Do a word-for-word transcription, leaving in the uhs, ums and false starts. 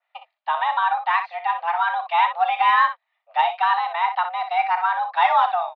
તમે મારું tax return ભરવાનું કેમ ભૂલી ગયા? ગઈકાલે મેં તમને પે કરવાનું કહ્યું હતું.